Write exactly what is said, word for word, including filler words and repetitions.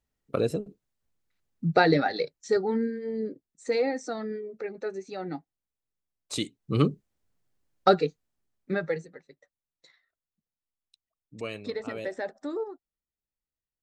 ¿Parece? Vale, vale. Según sé, son preguntas de sí o no. Sí. Ujú. Ok, me parece perfecto. Bueno, ¿Quieres a ver, empezar tú?